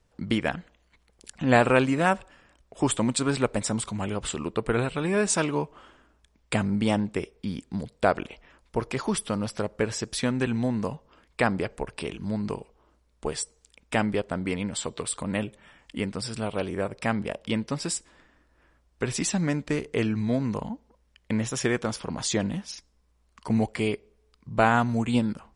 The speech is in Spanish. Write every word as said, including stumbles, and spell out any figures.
vida. La realidad, justo, muchas veces la pensamos como algo absoluto, pero la realidad es algo cambiante y mutable, porque justo nuestra percepción del mundo cambia porque el mundo, pues, cambia también y nosotros con él, y entonces la realidad cambia. Y entonces, precisamente el mundo, en esta serie de transformaciones, como que va muriendo.